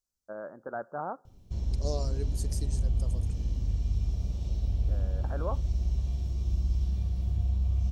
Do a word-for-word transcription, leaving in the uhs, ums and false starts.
آه، انت لعبتها؟ اه ريمبو ستة سيج لعبتها فتره. آه، حلوه.